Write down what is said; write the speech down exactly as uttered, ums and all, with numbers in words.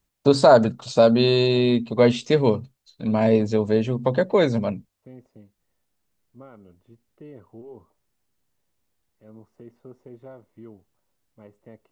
Tu sabe, tu sabe que eu gosto de terror, mas eu vejo qualquer coisa, mano. Sim, sim. Mano, de terror, eu não sei se você já viu, mas tem